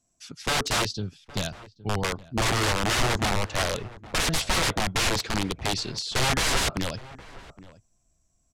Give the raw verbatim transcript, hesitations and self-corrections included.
foretaste of death or murder or my mortality. But I just feel like my body's coming to pieces. So you're up and you're like,